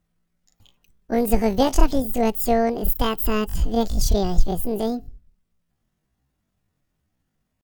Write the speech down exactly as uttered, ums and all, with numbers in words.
Unsere wirtschaftliche Situation ist derzeit wirklich schwierig, wissen Sie?